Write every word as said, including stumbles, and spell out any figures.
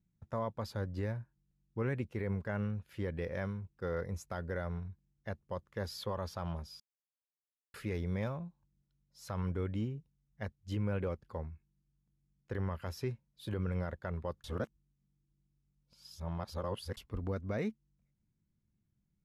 atau apa saja, boleh dikirimkan via D M ke Instagram at podcast suara samas, via email samdodi at gmail dot com. Terima kasih sudah mendengarkan podcast. Sama Sarau Seks Berbuat Baik.